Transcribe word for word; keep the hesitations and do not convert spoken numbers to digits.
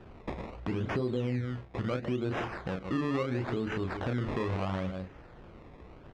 But until then, connect with us at Uber Radio Socials, Tennis So High.